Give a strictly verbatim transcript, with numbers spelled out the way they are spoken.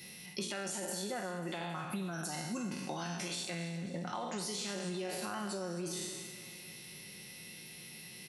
ich glaube, es hat sich jeder darum Gedanken gemacht, wie man seinen Hund ordentlich im, im Auto sichert, wie er fahren soll, wie es